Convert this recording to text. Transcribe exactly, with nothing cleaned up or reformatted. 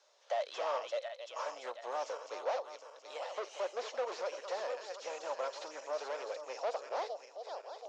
That, yeah, oh, yeah, yeah, I'm your brother. Wait, what? Yeah. Wait, but Mister Nobody's not your dad. Yeah, I know, but I'm still your brother anyway. Wait, hold on, what?